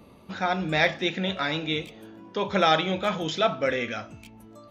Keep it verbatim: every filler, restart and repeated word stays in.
Khan match देखने आएंगे तो खिलाड़ियों का हौसला बढ़ेगा।